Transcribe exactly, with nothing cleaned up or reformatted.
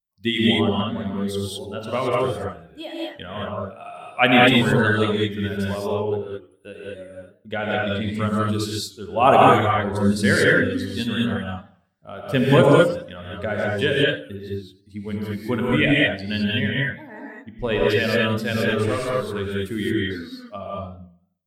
D one, like most of school. That's what I was trying to do. Yeah, yeah. You know, uh, I need teams from the league to the next level. The, the guy that became friends with just there's a lot of good guys in this area in the ring right now. Uh, Tim Clifton, you know, the guy who's legit, is he wouldn't he wouldn't be as an engineer. He played San Jose San Jose for two years. Uh,